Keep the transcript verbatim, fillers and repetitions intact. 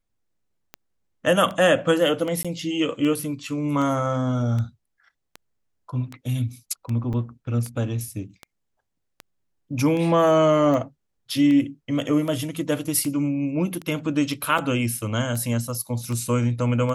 É, não, é, pois é, eu também senti, eu, eu senti uma. Como, que- é, como que eu vou transparecer? De uma. De, ima- eu imagino que deve ter sido muito tempo dedicado a isso, né? Assim, essas construções, então me deu uma